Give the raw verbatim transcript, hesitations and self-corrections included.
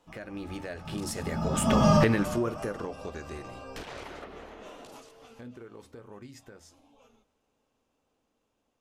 Mi vida el quince de agosto, en el Fuerte Rojo de Delhi. Entre los terroristas